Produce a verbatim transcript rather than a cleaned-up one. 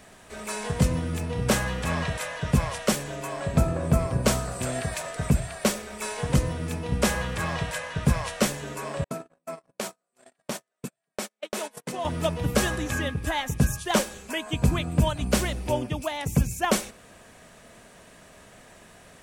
Up the Phillies and pass the stout. Make it quick, money grip, roll your asses out.